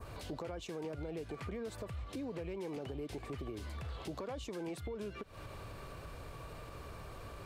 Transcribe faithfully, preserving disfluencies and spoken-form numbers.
укорачивание однолетних приростов и удаление многолетних ветвей. Укорачивание используют